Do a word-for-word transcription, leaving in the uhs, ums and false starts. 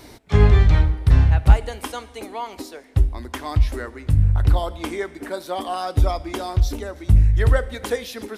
Have I done something wrong, sir? On the contrary, I called you here because our odds are beyond scary. Your reputation